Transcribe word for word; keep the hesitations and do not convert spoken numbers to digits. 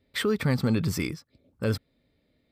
sexually transmitted disease that is